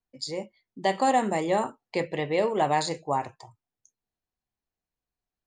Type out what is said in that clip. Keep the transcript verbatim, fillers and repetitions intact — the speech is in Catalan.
tretze, d'acord amb allò que preveu la base quarta.